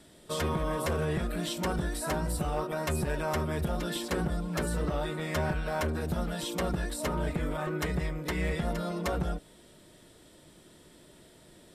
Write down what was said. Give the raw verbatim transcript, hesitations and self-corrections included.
Şimdi mezara yakışmadık, sen sağ ben selamet alışkınım. Nasıl aynı yerlerde tanışmadık, sana güvenmedim diye yanılmadım.